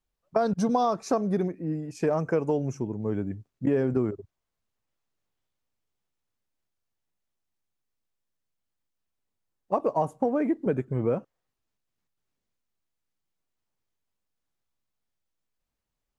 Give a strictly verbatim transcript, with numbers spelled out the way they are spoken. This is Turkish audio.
Ben cuma akşam girmi şey Ankara'da olmuş olurum, öyle diyeyim. Bir evde uyurum. Abi Aspava'ya gitmedik mi be?